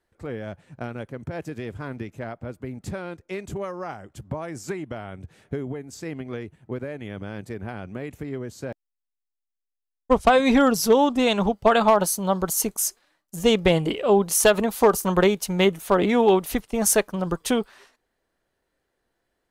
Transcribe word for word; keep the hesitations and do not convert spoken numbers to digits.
Clear, and a competitive handicap has been turned into a rout by Z-Band, who wins seemingly with any amount in hand. Made for you is set. For five years old and who party horse number six, Z-Band, old seven first, number eight, Made for You, old fifteen second, number two.